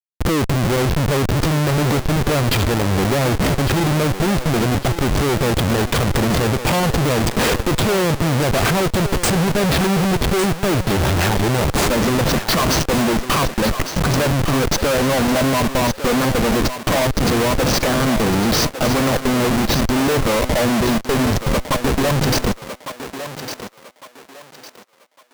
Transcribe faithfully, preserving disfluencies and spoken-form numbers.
Certain growth and voters in many different branches along the way, including most recently when the backward tour vote of no confidence over party vote. The Tory M P Robert Halfon said eventually even the Tory voters had had enough. There's a lot of trust in the public because of everything that's going on. One month after another, whether it's parties or other scandals, and we're not being able to deliver on the things that the public want us to